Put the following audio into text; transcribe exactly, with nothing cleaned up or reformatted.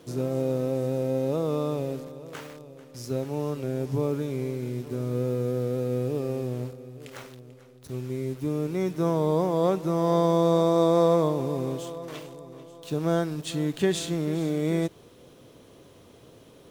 زد زمان بریدن تو میدونی داداش که من چی کشید